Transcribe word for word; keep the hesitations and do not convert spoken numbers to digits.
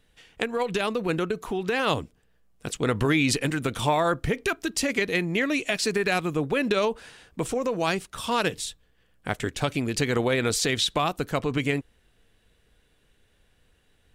and rolled down the window to cool down. That's when a breeze entered the car, picked up the ticket, and nearly exited out of the window before the wife caught it. After tucking the ticket away in a safe spot, the couple began